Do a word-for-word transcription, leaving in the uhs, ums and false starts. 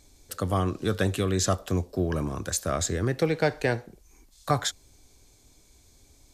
jotka vaan jotenkin oli sattunut kuulemaan tästä asiaa. Meitä oli kaikkiaan kaksi.